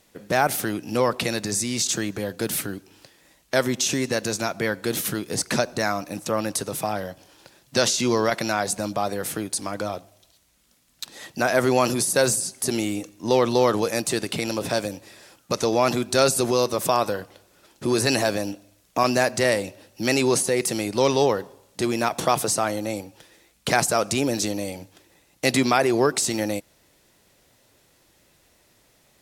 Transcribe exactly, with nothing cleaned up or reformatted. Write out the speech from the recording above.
bad fruit, nor can a diseased tree bear good fruit. Every tree that does not bear good fruit is cut down and thrown into the fire. Thus you will recognize them by their fruits, my God. Not everyone who says to me, Lord, Lord, will enter the kingdom of heaven, but the one who does the will of the Father who is in heaven. On that day, many will say to me, Lord, Lord, did we not prophesy in your name, cast out demons in your name, and do mighty works in your name?